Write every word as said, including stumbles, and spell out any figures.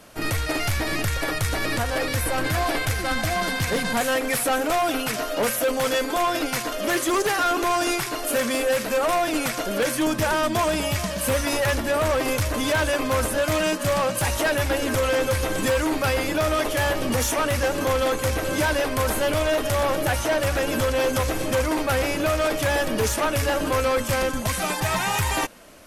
ای پلنگ صحرایی آسمون مایی وجود امایی سوی ادعایی وجود امایی سوی ادعایی یل مزدرون دو تکل میدون دو درو میلانو کن نشوانی دن مالا کن یل مزدرون دو تکل میدون دو درو میلانو کن نشوانی دن مالا کن